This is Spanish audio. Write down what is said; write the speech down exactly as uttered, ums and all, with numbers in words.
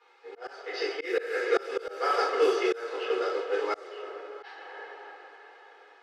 Además, Ezequiel el reemplazo de las bajas producidas con soldados peruanos.